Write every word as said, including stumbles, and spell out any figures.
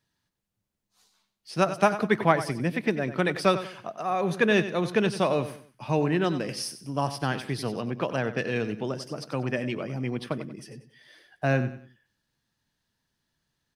So that's, that could be quite significant then, couldn't it? So I was gonna, I was gonna sort of hone in on this last night's result, and we got there a bit early, but let's let's go with it anyway. I mean, we're twenty minutes in. Um,